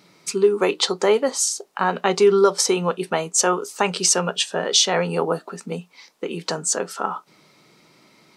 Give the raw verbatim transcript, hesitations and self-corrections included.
It's Lou Rachel Davis, and I do love seeing what you've made, so thank you so much for sharing your work with me that you've done so far.